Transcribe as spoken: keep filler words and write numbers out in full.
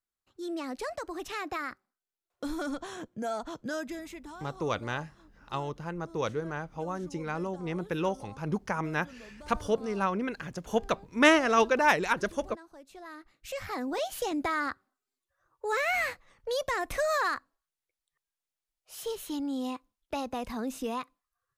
一秒钟都不会差的。那那真是太มาตรวจไหมเอาท่านมาตรวจด้วยไหมเพราะว่าจริงๆแล้วโรคนี้มันเป็นโรคของพันธุกรรมนะถ้าพบในเรานี่มันอาจจะพบกับแม่เราก็ได้หรืออาจจะพบกับ回去了是很危险的哇米宝特谢谢你贝贝同学